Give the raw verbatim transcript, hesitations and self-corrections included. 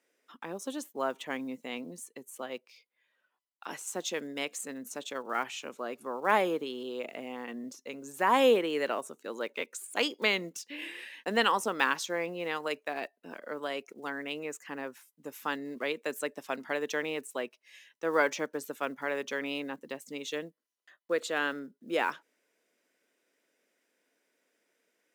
I also just love trying new things. It's like uh, such a mix and such a rush of like variety and anxiety that also feels like excitement. And then also mastering, you know, like that uh, or like learning is kind of the fun, right? That's like the fun part of the journey. It's like the road trip is the fun part of the journey, not the destination, which, um, yeah.